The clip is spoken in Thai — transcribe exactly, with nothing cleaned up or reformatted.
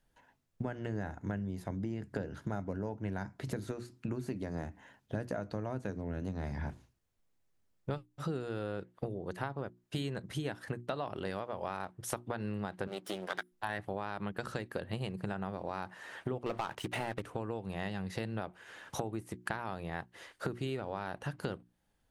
วันหนึ่งอ่ะมันมีซอมบี้เกิดขึ้นมาบนโลกนี้ละพี่จะรู้รู้สึกยังไงแล้วจะเอาตัวรอดจากตรงนั้นยังไงอะครับก็คือโอ้โหถ้าแบบพี่น่ะพี่อยากนึกตลอดเลยว่าแบบว่าสักวันอาจจะมีจริงก็ได้เพราะว่ามันก็เคยเกิดให้เห็นขึ้นแล้วเนาะแบบว่าโรคระบาดที่แพร่ไปทั่วโลกเงี้ยอย่างเช่นแบบโควิดสิบเก้าอย่างเงี้ยคือพี่แบบว่าถ้าเกิด